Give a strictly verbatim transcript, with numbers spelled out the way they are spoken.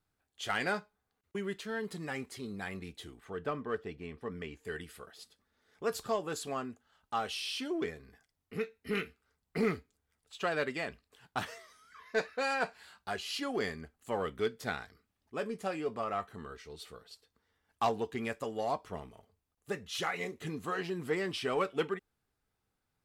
China? We return to nineteen ninety-two for a dumb birthday game from May thirty-first. Let's call this one a shoe-in. Let's try that again. A shoe-in for a good time. Let me tell you about our commercials first. Our Looking at the Law promo. The giant conversion van show at Liberty.